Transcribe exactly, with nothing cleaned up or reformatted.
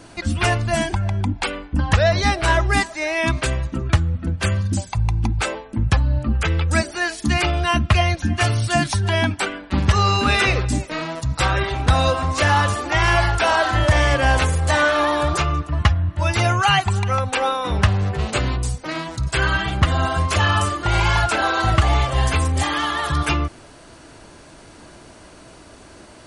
It's written, playing a rhythm, resisting against the system. Ooh-wee. I know God never let us down. Pull your rights from wrong. I know God never let us down.